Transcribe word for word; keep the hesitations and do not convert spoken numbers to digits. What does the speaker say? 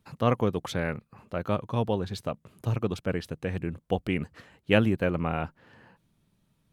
tarkoitukseen tai ka- kaupallisista tarkoitusperistä tehdyn popin jäljitelmää